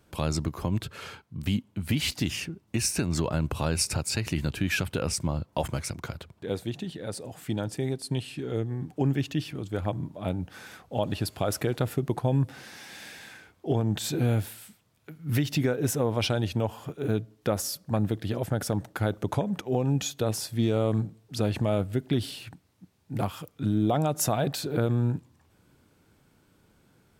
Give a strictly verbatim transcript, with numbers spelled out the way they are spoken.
Preise bekommt. Wie wichtig ist denn so ein Preis tatsächlich? Natürlich schafft er erstmal Aufmerksamkeit. Er ist wichtig, er ist auch finanziell jetzt nicht ähm, unwichtig. Also wir haben ein ordentliches Preisgeld dafür bekommen. Und äh, wichtiger ist aber wahrscheinlich noch, äh, dass man wirklich Aufmerksamkeit bekommt und dass wir, sag ich mal, wirklich nach langer Zeit ähm,